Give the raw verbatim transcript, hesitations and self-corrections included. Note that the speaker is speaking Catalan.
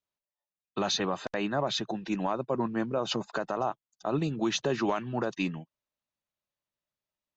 La seva feina va ser continuada per un membre de Softcatalà, el lingüista Joan Moratinos.